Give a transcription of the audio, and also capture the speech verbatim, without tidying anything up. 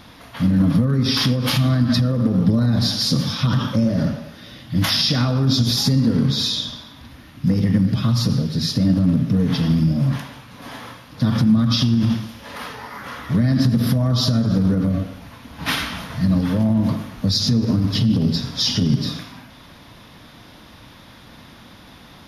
And in a very short time, terrible blasts of hot air and showers of cinders made it impossible to stand on the bridge anymore. Doctor Machi ran to the far side of the river and along a still unkindled street.